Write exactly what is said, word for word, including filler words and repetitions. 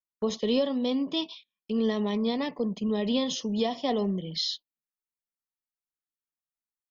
Posteriormente, en la mañana continuarían su viaje a Londres.